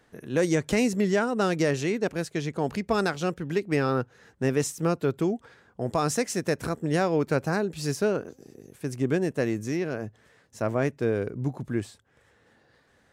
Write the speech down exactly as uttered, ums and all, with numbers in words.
Là, il y a quinze milliards d'engagés, d'après ce que j'ai compris, pas en argent public, mais en investissement totaux. On pensait que c'était trente milliards au total, puis c'est ça, Fitzgibbon est allé dire, ça va être beaucoup plus.